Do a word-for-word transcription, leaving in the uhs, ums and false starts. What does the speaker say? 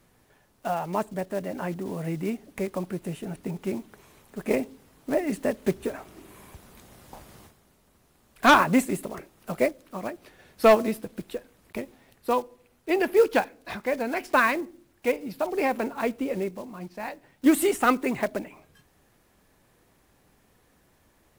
uh, much better than I do already, okay, computational thinking. Okay, where is that picture? Ah, this is the one, okay, all right. So this is the picture, okay. So in the future, okay, the next time, okay, if somebody have an I T-enabled mindset, you see something happening.